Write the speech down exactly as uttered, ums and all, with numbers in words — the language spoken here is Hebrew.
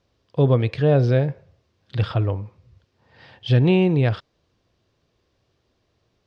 או במקרה הזה, לחלום. ז'נין היא